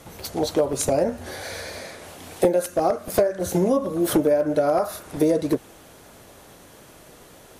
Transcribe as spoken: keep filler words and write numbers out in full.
das muss glaube ich sein, in das Beamtenverhältnis nur berufen werden darf, wer die